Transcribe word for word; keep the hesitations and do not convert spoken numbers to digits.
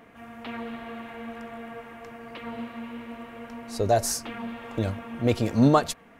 So that's, you know, making it much